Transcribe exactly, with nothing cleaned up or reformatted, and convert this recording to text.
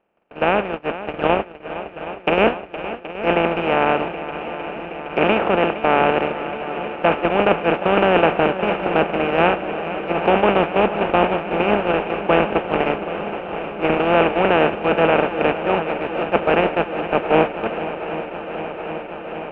labios del Señor es el enviado, el Hijo del Padre, la segunda persona de la Santísima Trinidad, en cómo nosotros vamos teniendo ese encuentro con Él. Sin duda alguna, después de la resurrección, que Jesús aparece a sus apóstoles,